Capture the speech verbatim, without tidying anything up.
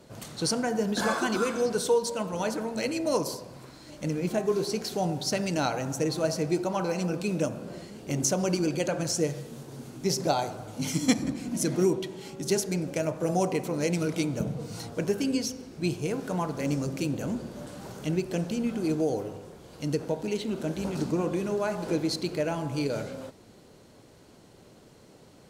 So sometimes they say, Mister Lakhani, where do all the souls come from? I say, from the animals. And if I go to a sixth form seminar, and that is why I say, we come out of the animal kingdom, and somebody will get up and say, this guy, he's a brute. He's just been kind of promoted from the animal kingdom. But the thing is, we have come out of the animal kingdom, and we continue to evolve. And the population will continue to grow. Do you know why? Because we stick around here.